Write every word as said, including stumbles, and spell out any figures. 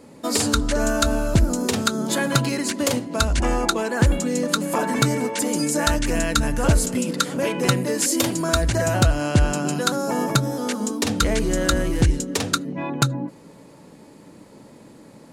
Trying to get his paper up, but I'm grateful for the little things I got. I got speed, make them they see my dog. No, yeah, yeah, yeah.